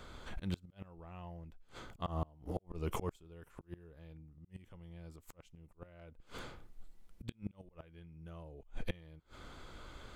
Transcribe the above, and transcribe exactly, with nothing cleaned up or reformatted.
and just been around um, over the course of their career, and me coming in as a fresh new grad, didn't know what I didn't know, and